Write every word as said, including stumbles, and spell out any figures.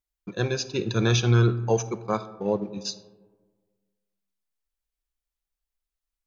von Amnesty International aufgebracht worden ist.